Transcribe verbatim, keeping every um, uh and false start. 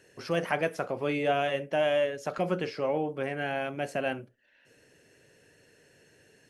وشوية حاجات ثقافية. انت ثقافة الشعوب هنا مثلا